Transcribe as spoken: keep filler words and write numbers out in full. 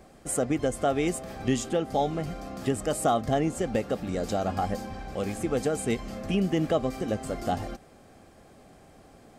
सभी दस्तावेज digital form में है, जिसका सावधानी से बैकअप लिया जा रहा है और इसी वजह से तीन दिन का वक्त लग सकता है।